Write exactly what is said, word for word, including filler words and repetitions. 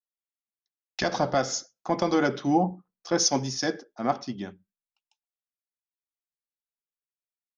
quatre impasse Quentin de la Tour, treize, cent dix-sept à Martigues